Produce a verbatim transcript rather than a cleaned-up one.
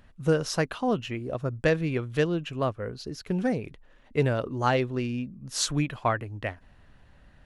The psychology of a bevy of village lovers is conveyed in a lively, sweethearting dance.